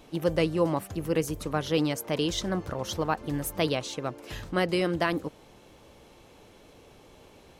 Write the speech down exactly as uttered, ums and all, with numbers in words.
и водоемов и выразить уважение старейшинам прошлого и настоящего. Мы отдаем дань